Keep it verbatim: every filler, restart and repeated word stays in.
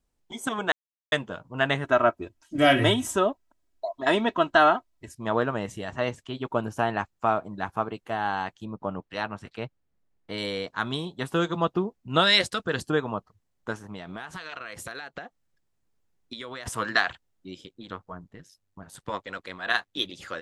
hizo una, una anécdota rápida. Me Dale. hizo, a mí me contaba, es, mi abuelo me decía, ¿sabes qué? Yo cuando estaba en la, fa- en la fábrica químico-nuclear, no sé qué, eh, a mí, yo estuve como tú, no de esto, pero estuve como tú. Entonces, mira, me vas a agarrar esta lata y yo voy a soldar. Y dije, ¿y los guantes? Bueno, supongo que no quemará. Y el hijo